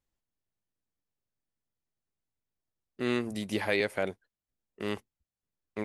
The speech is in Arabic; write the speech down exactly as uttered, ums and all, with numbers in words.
امم دي دي حقيقة فعلا. امم